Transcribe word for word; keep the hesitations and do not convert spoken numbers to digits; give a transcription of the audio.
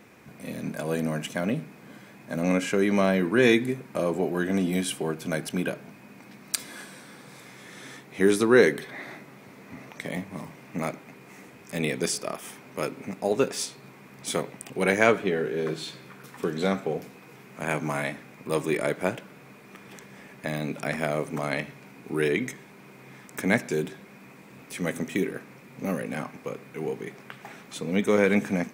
in L A and Orange County, and I'm going to show you my rig of what we're going to use for tonight's meetup. Here's the rig. Okay, well, not any of this stuff, but all this. So what I have here is, for example, I have my lovely iPad, and I have my rig connected to my computer. Not right now, but it will be. So let me go ahead and connect